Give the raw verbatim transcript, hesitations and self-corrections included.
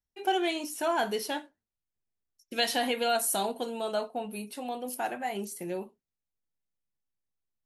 E parabéns, sei lá, deixa. Se tiver achar a revelação, quando me mandar o convite, eu mando um parabéns, entendeu?